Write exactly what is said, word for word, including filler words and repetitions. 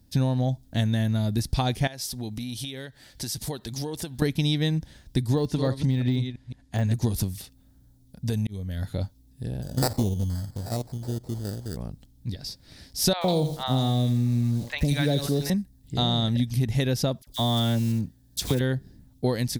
to normal. And then uh, this podcast will be here to support the growth of Breaking Even, the growth of our community, and the growth of the new America. Yeah. Health and safety for everyone. Yes. So, um, thank, thank you guys for listening. Yeah. Um, you can hit us up on Twitter or Instagram.